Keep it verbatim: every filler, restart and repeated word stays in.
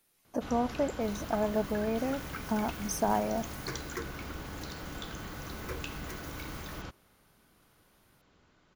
The prophet is our liberator, our Messiah.